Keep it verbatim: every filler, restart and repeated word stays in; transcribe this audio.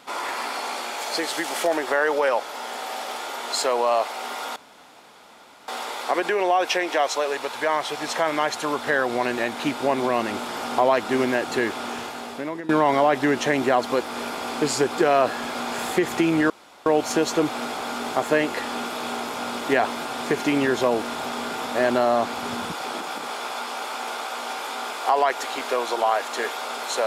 Seems to be performing very well. So uh, I've been doing a lot of change outs lately, but to be honest with you, it's kind of nice to repair one and, and keep one running. I like doing that too. I mean, don't get me wrong, I like doing change outs, but this is a uh, fifteen year old system, I think. Yeah, fifteen years old. And uh, I like to keep those alive too. So